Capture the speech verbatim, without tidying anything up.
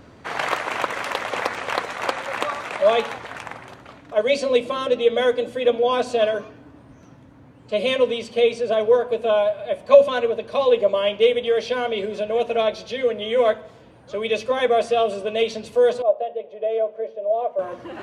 All right. I recently founded the American Freedom Law Center to handle these cases. I work with, a, I've co-founded with a colleague of mine, David Yerushalmi, who's an Orthodox Jew in New York. So we describe ourselves as the nation's first authentic Judeo-Christian law firm.